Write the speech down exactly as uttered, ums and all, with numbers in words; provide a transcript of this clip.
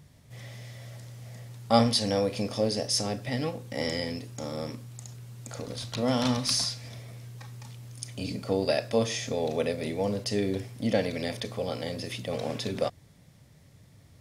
Um, so now we can close that side panel and um, call this grass. You can call that bush or whatever you wanted to. You don't even have to call it names if you don't want to, but